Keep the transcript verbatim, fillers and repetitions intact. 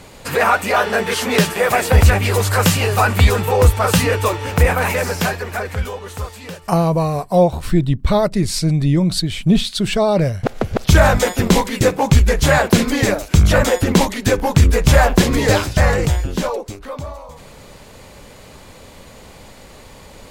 Wer hat die anderen geschmiert? Wer weiß, welcher Virus grassiert? Wann, wie und wo es passiert? Und wer nachher mit halt im Kalkül logisch sortiert? Aber auch für die Partys sind die Jungs sich nicht zu schade. Jam mit dem Boogie, der Boogie, der jammt in mir. Jam mit dem Boogie, der Boogie, der jammt in mir. Ey, yo, come on.